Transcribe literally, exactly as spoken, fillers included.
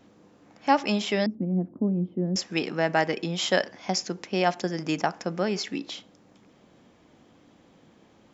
Health insurance may have co-insurance rate whereby the insured has to pay after the deductible is reached